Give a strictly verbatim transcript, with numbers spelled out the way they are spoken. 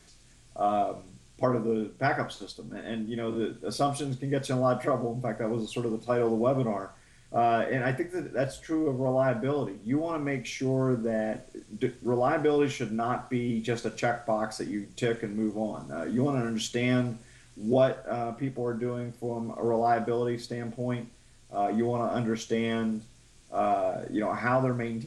um, part of the backup system. And, and, you know, the assumptions can get you in a lot of trouble. In fact, that was sort of the title of the webinar. Uh, and I think that that's true of reliability. You want to make sure that reliability should not be just a checkbox that you tick and move on. Uh, you want to understand what uh, people are doing from a reliability standpoint. Uh, you want to understand, uh, you know, how they're maintaining